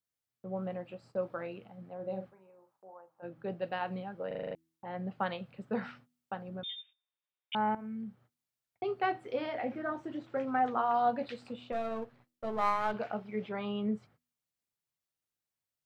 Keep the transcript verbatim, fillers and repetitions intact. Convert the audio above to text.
the women are just so great, and they're there for you for the good, the bad, and the ugly, and the funny, because they're funny women. Um, I think that's it. I did also just bring my log just to show the log of your drains.